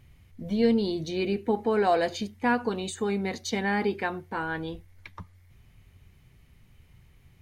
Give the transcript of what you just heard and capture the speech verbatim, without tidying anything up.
Dionigi ripopolò la città con i suoi mercenari campani.